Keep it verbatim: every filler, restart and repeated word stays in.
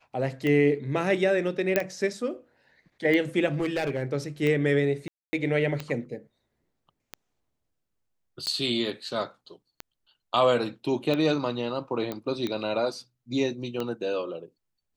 a las que, más allá de no tener acceso, que hayan filas muy largas, entonces que me beneficie que no haya más gente. Sí, exacto. A ver, ¿tú qué harías mañana, por ejemplo, si ganaras diez millones de dólares?